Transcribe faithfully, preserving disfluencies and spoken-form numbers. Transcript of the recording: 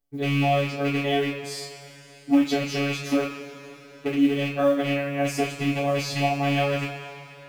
Minimize urban areas. Which I'm sure is true. But even in urban areas, such people are a small minority.